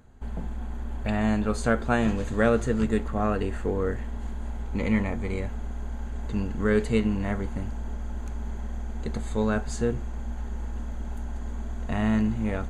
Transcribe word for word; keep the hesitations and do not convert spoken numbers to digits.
and it'll start playing with relatively good quality for an internet video. You can rotate it and everything. Get the full episode. And here, I'll